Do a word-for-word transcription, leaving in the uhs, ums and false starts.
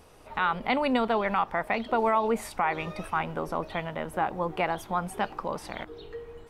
Um, and we know that we're not perfect, but we're always striving to find those alternatives that will get us one step closer.